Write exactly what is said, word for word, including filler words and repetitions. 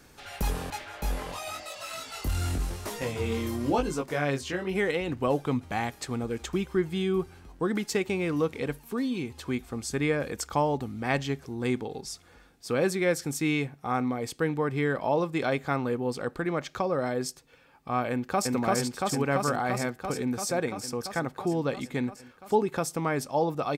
Hey, what is up guys, Jeremy here and welcome back to another tweak review. We're going to be taking a look at a free tweak from Cydia. It's called Magic Labels. So as you guys can see on my springboard here, all of the icon labels are pretty much colorized uh, and customized to whatever I have put in the settings. So it's kind of cool that you can fully customize all of the